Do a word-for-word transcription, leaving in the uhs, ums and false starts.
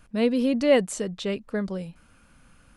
"Maybe he did," said Jake grimly.